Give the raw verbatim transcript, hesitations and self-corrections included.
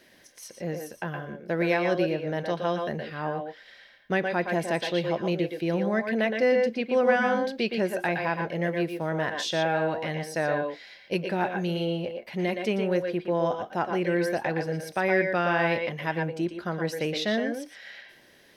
is um, the reality of mental health and how my podcast actually helped me to feel more connected to people around, because I have an interview format show. And so it got me connecting with people, thought leaders that I was inspired by, and having deep conversations.